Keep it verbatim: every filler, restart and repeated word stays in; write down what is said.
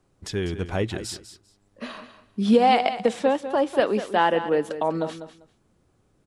to the pages? Yeah, the first place that we started was on the